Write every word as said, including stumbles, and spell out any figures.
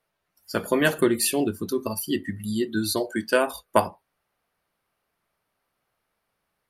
Sa première collection de photographies est publiée deux ans plus tard par '.